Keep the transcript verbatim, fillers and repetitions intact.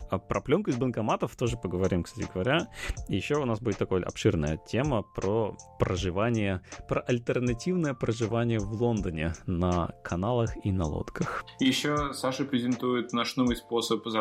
Про пленку из банкоматов тоже поговорим, кстати говоря. И еще у нас будет такая обширная тема про проживание, про альтернативное проживание в Лондоне на каналах и на лодках. Еще Саша презентует наш новый способ